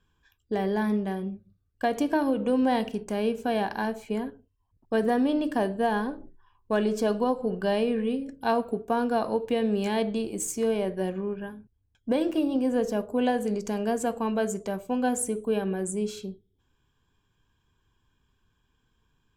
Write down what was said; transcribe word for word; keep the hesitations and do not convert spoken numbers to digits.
la London. Katika huduma ya kitaifa ya afya, wadhamini kadhaa walichagua kugairi au kupanga upya miadi isiyo ya dharura. Benki nyingi za chakula zilitangaza kwamba zitafunga siku ya mazishi.